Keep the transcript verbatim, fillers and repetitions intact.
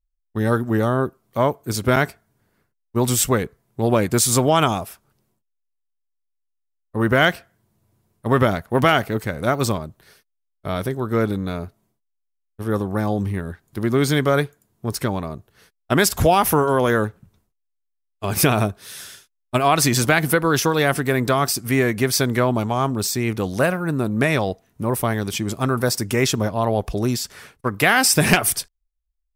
We are, we are, oh, is it back? We'll just wait. We'll wait. This is a one-off. Are we back? Oh, we're back. We're back. Okay, that was on. Uh, I think we're good in uh, every other realm here. Did we lose anybody? What's going on? I missed Quaffer earlier on, uh, on Odyssey. He says, back in February, shortly after getting doxxed via GiveSendGo, my mom received a letter in the mail notifying her that she was under investigation by Ottawa police for gas theft.